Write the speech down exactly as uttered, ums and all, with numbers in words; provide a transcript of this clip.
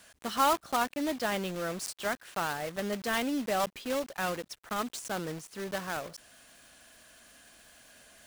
The hall clock in the dining room struck five, and the dining bell pealed out its prompt summons through the house.